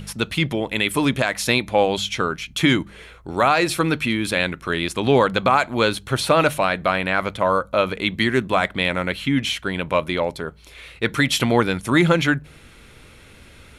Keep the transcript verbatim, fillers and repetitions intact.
the people in a fully packed Saint Paul's church to rise from the pews and praise the Lord. The bot was personified by an avatar of a bearded black man on a huge screen above the altar. It preached to more than three hundred